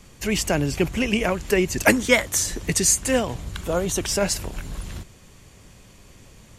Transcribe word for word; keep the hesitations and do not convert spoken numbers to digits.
Three standard is completely outdated, and yet it is still very successful.